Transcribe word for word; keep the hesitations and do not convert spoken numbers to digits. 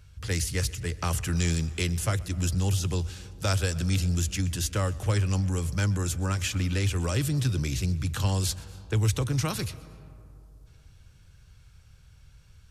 Place yesterday afternoon. In fact, it was noticeable that uh, the meeting was due to start. Quite a number of members were actually late arriving to the meeting because they were stuck in traffic.